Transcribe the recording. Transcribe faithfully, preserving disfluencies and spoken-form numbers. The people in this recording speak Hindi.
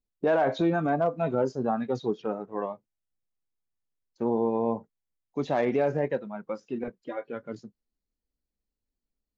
यार एक्चुअली ना मैं ना अपना घर सजाने का सोच रहा था थोड़ा। तो कुछ आइडियाज है क्या तुम्हारे पास कि क्या क्या कर सकते।